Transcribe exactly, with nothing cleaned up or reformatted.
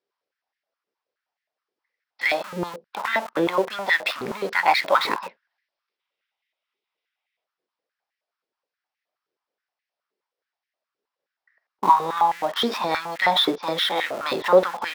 对，你它溜冰的频率大概是多少？哦，我之前一段时间是每周都会